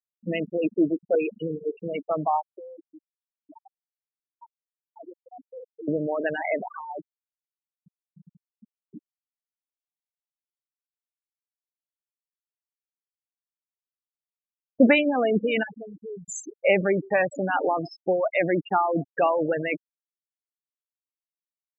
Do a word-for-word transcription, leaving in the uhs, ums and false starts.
mentally, physically, and emotionally from Boston. I just love it even more than I ever had. So being an Olympian, I think, is every person that loves sport, every child's goal when they're